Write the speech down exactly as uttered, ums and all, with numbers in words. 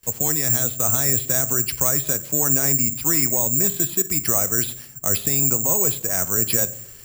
California has the highest average price at four ninety-three, while Mississippi drivers are seeing the lowest average at